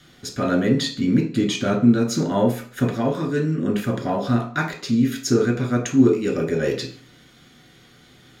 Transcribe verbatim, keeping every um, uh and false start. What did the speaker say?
Das Parlament die Mitgliedstaaten dazu auf, Verbraucherinnen und Verbraucher aktiv zur Reparatur ihrer Geräte